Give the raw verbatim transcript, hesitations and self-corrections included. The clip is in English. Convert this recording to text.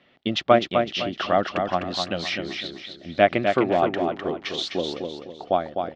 Inch by inch he crouched upon his snowshoes and beckoned for Rod to approach slowly, quietly.